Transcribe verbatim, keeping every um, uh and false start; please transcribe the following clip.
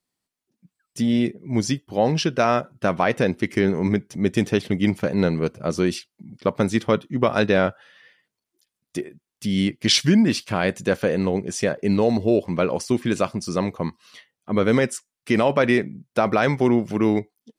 die Musikbranche da da weiterentwickeln und mit mit den Technologien verändern wird. Also ich glaube, man sieht heute überall der die, die Geschwindigkeit der Veränderung ist ja enorm hoch, weil auch so viele Sachen zusammenkommen. Aber wenn wir jetzt genau bei dir da bleiben, wo du wo du